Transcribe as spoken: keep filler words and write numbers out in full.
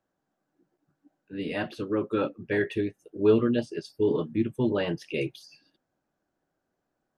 The Absaroka Beartooth Wilderness is full of beautiful landscapes.